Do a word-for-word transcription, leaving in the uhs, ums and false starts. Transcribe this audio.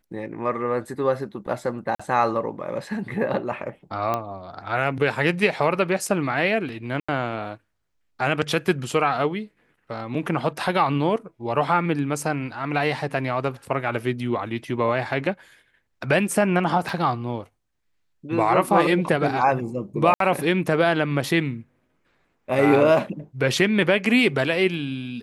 يعني مرة ما نسيته بقى، سبته بتاع مثلا بتاع ساعة الا ربع مثلا كده ولا حاجة. اه انا بالحاجات دي الحوار ده بيحصل معايا لان انا انا بتشتت بسرعه قوي. فممكن احط حاجه على النار واروح اعمل مثلا اعمل اي حاجه تانية، اقعد اتفرج على فيديو على اليوتيوب او اي حاجه، بنسى ان انا حاطط حاجه على النار. بالظبط، هو ده بعرفها اللي امتى حصل بقى؟ معاه بالظبط بقى. بعرف امتى بقى لما اشم. آه، ايوه. بشم بجري بلاقي